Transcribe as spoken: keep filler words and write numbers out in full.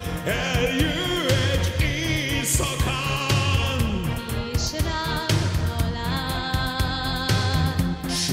Eljő egy éjszakán, és rám talál.